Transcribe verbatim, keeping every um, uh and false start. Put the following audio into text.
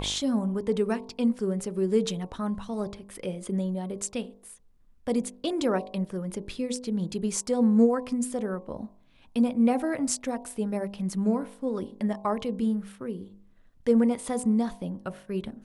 shown what the direct influence of religion upon politics is in the United States, but its indirect influence appears to me to be still more considerable, and it never instructs the Americans more fully in the art of being free than when it says nothing of freedom.